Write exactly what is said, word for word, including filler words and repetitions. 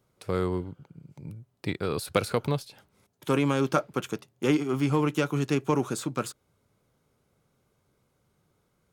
tvoju ty, uh, superschopnosť? Ktorí majú... Ta... Počkajte, ja, vy hovoríte akože tej poruche super...